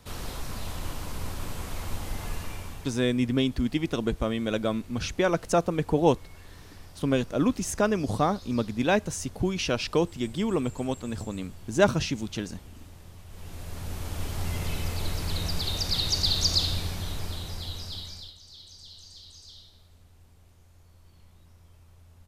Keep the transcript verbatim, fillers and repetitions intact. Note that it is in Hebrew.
וזה נדמה אינטואיטיבית הרבה פעמים, אלא גם משפיע על הקצת המקורות. זאת אומרת, עלות עסקה נמוכה היא מגדילה את הסיכוי שההשקעות יגיעו למקומות הנכונים. וזה החשיבות של זה.